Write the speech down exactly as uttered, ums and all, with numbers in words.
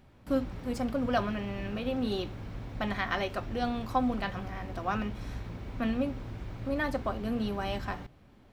คือคือฉันก็รู้แหละมันมันไม่ได้มีปัญหาอะไรกับเรื่องข้อมูลการทำงานแต่ว่ามันมันไม่ไม่น่าจะปล่อยเรื่องนี้ไว้ค่ะ